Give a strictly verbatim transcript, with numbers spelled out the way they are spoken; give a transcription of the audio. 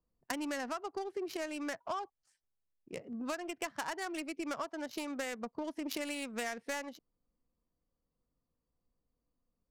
אני מלווה בקורסים שלי מאות, בוא נגיד ככה, עד היום ליוויתי מאות אנשים בקורסים שלי, ואלפי אנשים,